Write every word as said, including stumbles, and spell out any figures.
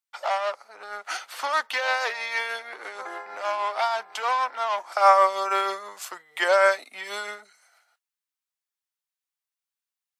how to forget you. No, I don't know how to forget you.